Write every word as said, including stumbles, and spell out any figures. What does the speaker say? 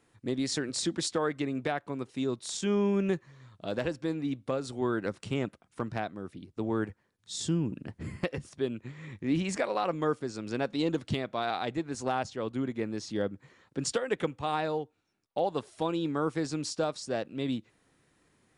Maybe a certain superstar getting back on the field soon. Uh, that has been the buzzword of camp from Pat Murphy, the word soon. It's been, he's got a lot of Murphisms, and at the end of camp, I, I did this last year, I'll do it again this year. I've been starting to compile all the funny Murphism stuffs that maybe